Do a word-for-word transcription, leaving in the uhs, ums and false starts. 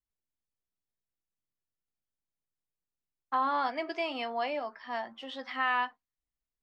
啊，那部电影我也有看，就是他，